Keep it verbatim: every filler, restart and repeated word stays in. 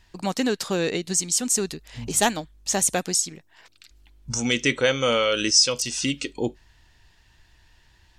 augmenter notre, nos émissions de C O deux. Mmh. Et ça, non. Ça, c'est pas possible. Vous mettez quand même euh, les scientifiques au